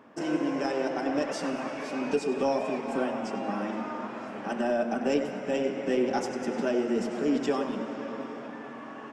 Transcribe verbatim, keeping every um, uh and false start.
This evening I, uh, I met some, some Dusseldorfian friends of mine, and, uh, and they, they, they asked me to play this. Please join in.